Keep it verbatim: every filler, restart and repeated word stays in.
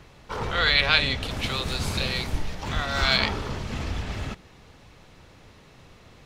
Alright, how do you control this thing? Alright.